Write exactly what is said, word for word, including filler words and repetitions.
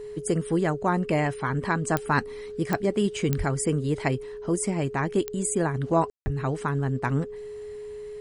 政府有關嘅反貪執法，以及一啲全球性議題，好似係打擊伊斯蘭國人口販運等。